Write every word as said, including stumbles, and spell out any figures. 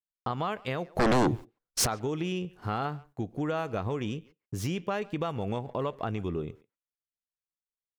আমাৰ এওঁক ক'লোঁ, ছাগলী, হাঁহ, কুকুৰা, গাহৰি যি পাই কিবা মঙহ অলপ আনিবলৈ।